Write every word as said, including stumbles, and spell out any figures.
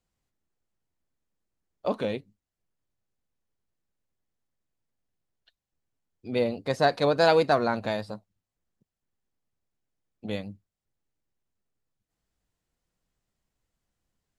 Ok. Bien. Que, sea, que bote la agüita blanca esa. Bien.